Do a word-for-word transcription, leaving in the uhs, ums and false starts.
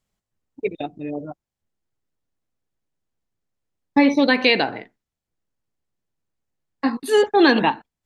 いいなそれは最初だけだね。あ、ずーっとなんだ。